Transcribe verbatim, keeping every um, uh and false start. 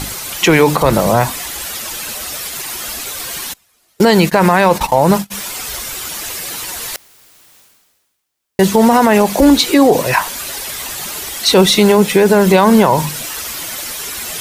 就有可能啊。那你干嘛要逃呢？野猪妈妈要攻击我呀！小犀牛觉得两鸟